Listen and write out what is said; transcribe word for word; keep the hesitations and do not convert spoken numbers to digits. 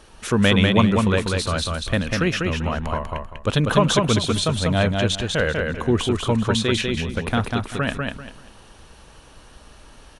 For many, many wonderful, wonderful exercises of penetration on my part, but in consequence of something I have just heard in the course of conversation with a Catholic friend.